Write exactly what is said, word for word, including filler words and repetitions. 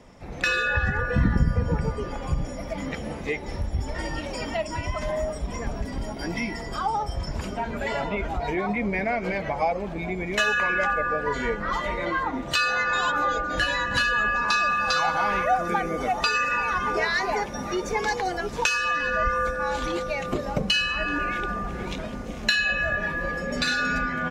हरिओम जी, मैं ना मैं बाहर हूँ, दिल्ली में नहीं हूँ, वो कॉल बैक करता हूँ थोड़ी देर में। हाँ हाँ थोड़ी देर में करता हूँ। पीछे मत होना। हाँ, बी केयरफुल।